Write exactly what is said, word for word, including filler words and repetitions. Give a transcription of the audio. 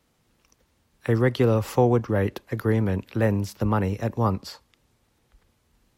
A regular forward rate agreement lends the money at once.